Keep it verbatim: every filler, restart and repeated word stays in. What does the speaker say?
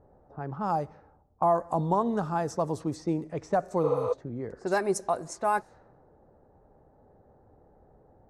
time high, are among the highest levels we've seen except for the last two years. So that means uh, stock